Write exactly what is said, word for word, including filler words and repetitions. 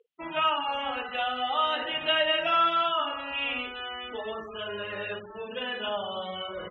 राजा हृदय राखी कौशलपुर राज।